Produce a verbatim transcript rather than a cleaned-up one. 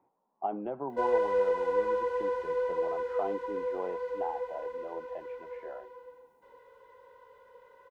I'm never more aware of a wounded acoustic than when I'm trying to enjoy a snack I have no intention of sharing.